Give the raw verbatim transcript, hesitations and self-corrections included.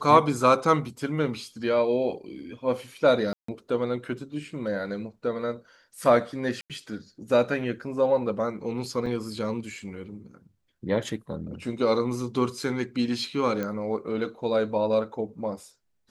abi zaten bitirmemiştir ya. O e, hafifler yani. Muhtemelen kötü düşünme yani. Muhtemelen sakinleşmiştir. Zaten yakın zamanda ben onun sana yazacağını düşünüyorum yani. Gerçekten mi? Çünkü aranızda dört senelik bir ilişki var yani. O öyle kolay bağlar kopmaz.